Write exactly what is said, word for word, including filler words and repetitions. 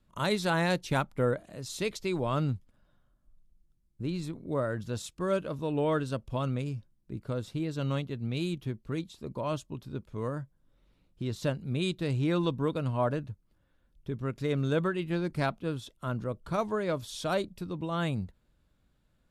Isaiah chapter sixty-one, these words, "The Spirit of the Lord is upon me, because he has anointed me to preach the gospel to the poor. He has sent me to heal the brokenhearted, to proclaim liberty to the captives, and recovery of sight to the blind."